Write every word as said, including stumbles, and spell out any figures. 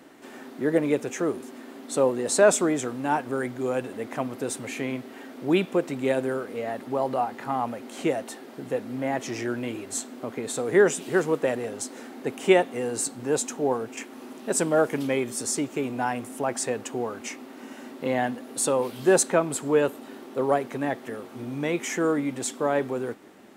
you're going to get the truth. So the accessories are not very good. They come with this machine. We put together at Weld dot com a kit that matches your needs. Okay, so here's, here's what that is. The kit is this torch. It's American made. It's a C K nine flex head torch. And so this comes with the right connector. Make sure you describe whether